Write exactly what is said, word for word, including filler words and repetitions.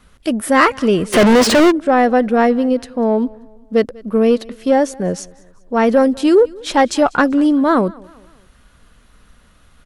Exactly, said Mister Driver, driving it home with great fierceness. Why don't you shut your ugly mouth?